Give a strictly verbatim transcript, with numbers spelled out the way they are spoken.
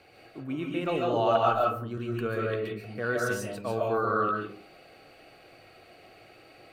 We've made a lot of really good comparisons over